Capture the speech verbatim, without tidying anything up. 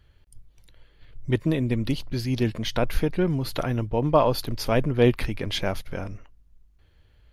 Mitten in dem dicht besiedelten Stadtviertel musste eine Bombe aus dem Zweiten Weltkrieg entschärft werden.